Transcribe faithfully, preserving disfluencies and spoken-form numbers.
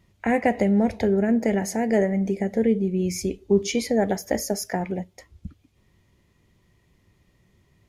Agatha è morta durante la saga dei Vendicatori Divisi, uccisa dalla stessa Scarlet.